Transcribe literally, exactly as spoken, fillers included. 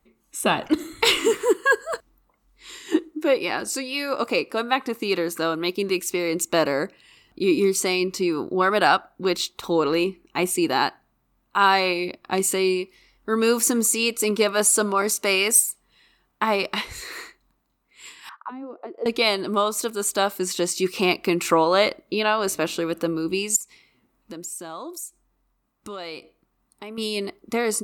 set. But yeah, so you, okay, going back to theaters though and making the experience better, you, you're saying to warm it up, which totally, I see that. I I say remove some seats and give us some more space. I, I again, most of the stuff is just you can't control it, you know, especially with the movies themselves. But I mean, there's